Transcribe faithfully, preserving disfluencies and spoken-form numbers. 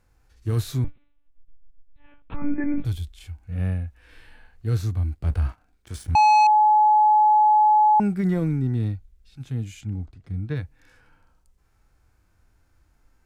여수 더 좋죠. 예, 여수 밤바다 좋습니다. 황근영님의 신청해 주신 곡도 있겠는데